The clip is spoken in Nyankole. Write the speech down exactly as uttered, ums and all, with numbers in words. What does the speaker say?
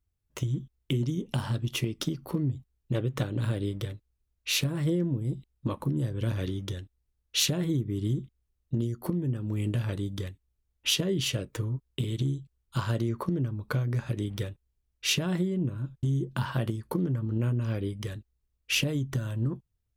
eri aha bicweka ikumi na bitaano ahari igana, shaaha emwe makumi abiri ahari igana, shaaha ibiri ni ikumi na mwenda ahari igana, shaaha ishatu eri ahari ikumi na mukaaga ahari igana, shaaha ina eri ahari ikumi na munaana ahari igana, shaaha itaano